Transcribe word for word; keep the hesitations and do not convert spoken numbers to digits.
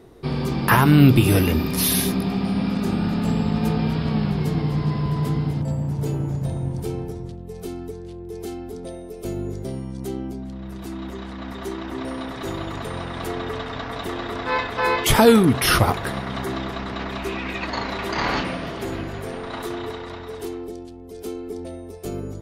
Ambulance. Tow truck.